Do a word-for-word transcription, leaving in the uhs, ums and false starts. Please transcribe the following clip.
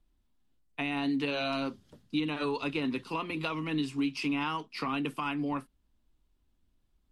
And, uh, you know, again, the Colombian government is reaching out, trying to find more